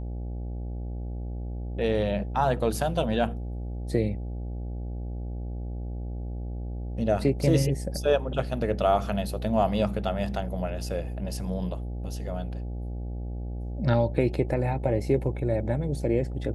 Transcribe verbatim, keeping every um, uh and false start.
Eh, ah, de call center, mirá. Sí, Mirá. sí, Sí, tiene sí, esa. sé de mucha gente que trabaja en eso. Tengo amigos que también están como en ese, en ese mundo, básicamente. Ah, ok, ¿qué tal les ha parecido? Porque la verdad me gustaría escuchar